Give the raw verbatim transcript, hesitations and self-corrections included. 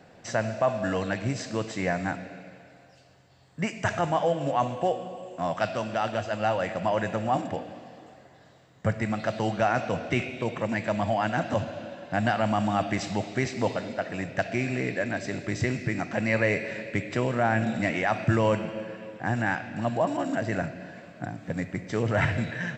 San Pablo, naghisgot siya nga, di ta kamaong muampo. O, katong gaagas ang laway, kamao dito muampo. Perti man katuga ato, TikTok ramay kamahuan ato. Anak ramang mga Facebook, Facebook, anong takilid-takilid, anak selfie-selfie, nga kanire, picturean, niya i-upload. Anak, mga buangon na sila. Ah, kanay picturean.